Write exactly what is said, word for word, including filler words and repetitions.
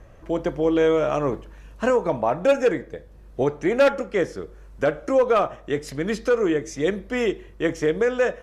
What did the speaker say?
పోతే పోలే అనవచ్చు. అరే ఒక మర్డర్ జరిగితే ఓ three not two case, that ఒక X minister, ex MP, ex MLA